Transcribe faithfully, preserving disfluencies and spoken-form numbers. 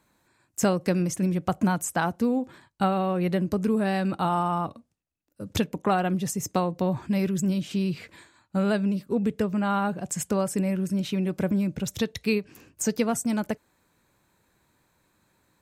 celkem, myslím, že patnáct států, jeden po druhém a předpokládám, že si spal po nejrůznějších levných ubytovnách a cestoval si nejrůznějšími dopravními prostředky. Co tě vlastně na tak